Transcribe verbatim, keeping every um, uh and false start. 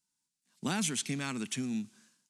Lazarus came out of the tomb